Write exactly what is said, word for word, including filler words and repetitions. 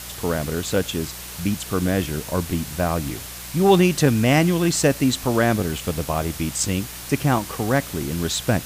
parameters such as beats per measure or beat value. You will need to manually set these parameters for the Body Beat Sync to count correctly in respect